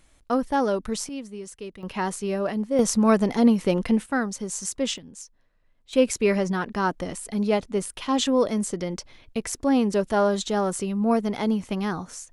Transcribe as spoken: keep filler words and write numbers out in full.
Othello perceives the escaping Cassio, and this, more than anything, confirms his suspicions. Shakespeare has not got this, and yet this casual incident explains Othello's jealousy more than anything else.